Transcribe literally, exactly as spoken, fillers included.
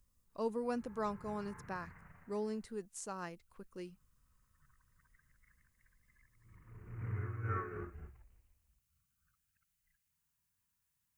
Over went the bronco on its back, rolling to its side quickly.